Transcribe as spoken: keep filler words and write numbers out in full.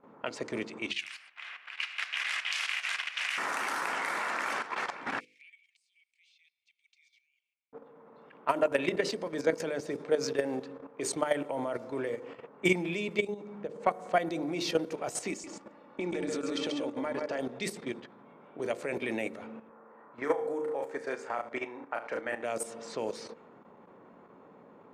and security issues. Under the leadership of His Excellency President Ismail Omar Guelleh, in leading the fact-finding mission to assist in the resolution of maritime dispute with a friendly neighbor. Your good offices have been a tremendous source